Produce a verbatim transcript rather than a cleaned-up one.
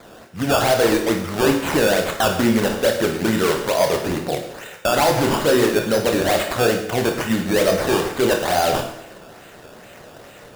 you will have a, a great chance at being an effective leader for other people. And I'll just say it if nobody has told, told it to you yet. I'm sure Philip has.